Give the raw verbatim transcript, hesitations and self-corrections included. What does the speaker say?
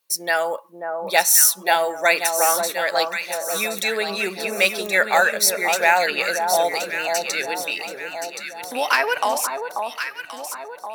no, no, yes, no, right, no, wrong, right, for it. Like right, you doing you, you making your art of spirituality is all that you need to do and be. Well, I would also, I would also, I would also, I would also